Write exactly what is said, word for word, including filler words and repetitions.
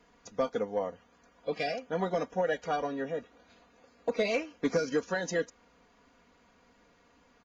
It's a bucket of water. Okay. Then we're going to pour that cloud on your head. Okay. Because your friends here